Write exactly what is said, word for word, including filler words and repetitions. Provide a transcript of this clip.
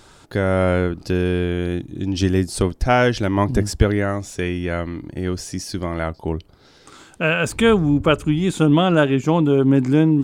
de, une gelée de sauvetage, le manque mmh. d'expérience et, um, et aussi souvent l'alcool. Euh, est-ce que vous patrouillez seulement la région de Midland